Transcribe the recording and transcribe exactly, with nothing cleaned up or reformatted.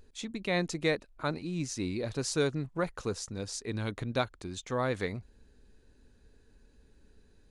She began to get uneasy at a certain recklessness in her conductor's driving.